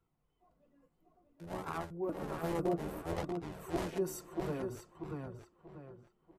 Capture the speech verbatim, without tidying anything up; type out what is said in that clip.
Água, água, fogo, fujas, fuder, fuder, fuder.